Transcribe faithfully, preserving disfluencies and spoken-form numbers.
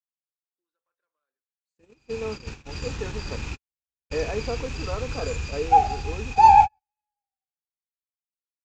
Sim, não, com certeza, cara. É, aí só continuando, cara. Aí hoje tem